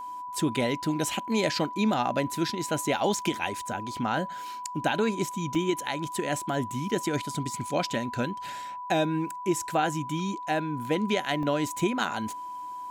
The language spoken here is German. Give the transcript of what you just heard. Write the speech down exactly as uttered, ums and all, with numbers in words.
zur Geltung. Das hatten wir ja schon immer, aber inzwischen ist das sehr ausgereift, sage ich mal. Und dadurch ist die Idee jetzt eigentlich zuerst mal die, dass ihr euch das so ein bisschen vorstellen könnt, ähm, ist quasi die, ähm, wenn wir ein neues Thema anfangen,